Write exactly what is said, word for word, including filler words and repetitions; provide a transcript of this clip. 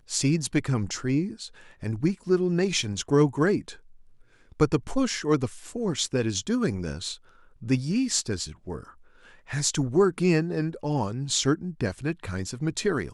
Seeds become trees, and weak little nations grow great. But the push or the force that is doing this, the yeast as it were, has to work in and on certain definite kinds of material.